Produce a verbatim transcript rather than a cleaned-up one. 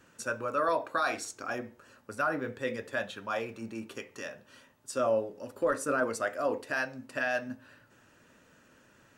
said, well, they're all priced. I was not even paying attention. My A D D kicked in. So, of course, then I was like, oh, ten, ten.